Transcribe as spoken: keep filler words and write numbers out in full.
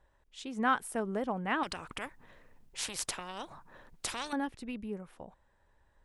She's not so little now, Doctor. She's tall, tall enough to be beautiful.